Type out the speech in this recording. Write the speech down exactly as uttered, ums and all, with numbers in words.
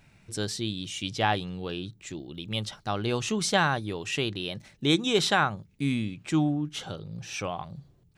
则是以徐佳莹为主，里面唱到柳树下有睡莲，莲叶上玉珠成双。